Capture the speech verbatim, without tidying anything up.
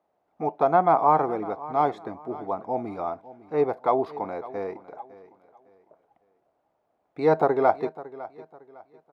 Mutta nämä arvelivat naisten puhuvan omiaan, eivätkä uskoneet heitä. Pietari lähti